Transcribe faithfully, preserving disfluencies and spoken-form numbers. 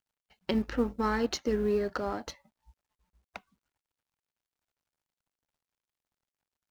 and provide the rear guard.